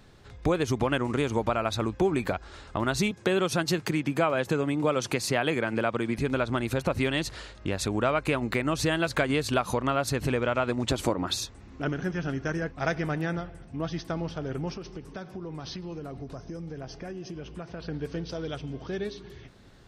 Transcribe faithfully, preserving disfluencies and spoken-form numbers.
puede suponer un riesgo para la salud pública. Aún así, Pedro Sánchez criticaba este domingo a los que se alegran de la prohibición de las manifestaciones y aseguraba que, aunque no sea en las calles, la jornada se celebrará de muchas formas. La emergencia sanitaria hará que mañana no asistamos al hermoso espectáculo masivo de la ocupación de las calles y las plazas en defensa de las mujeres.